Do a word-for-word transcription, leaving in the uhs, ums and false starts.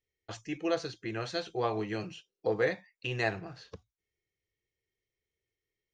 Estípules espinoses o agullons, o bé inermes.